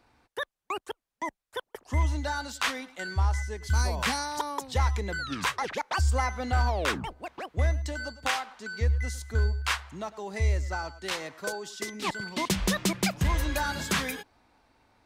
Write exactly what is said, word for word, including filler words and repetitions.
Cruising down the street in my six four, jocking the beat, slapping the hole. Went to the park to get the scoop. Knuckleheads out there, cold shooting some hoops. Cruising down the street.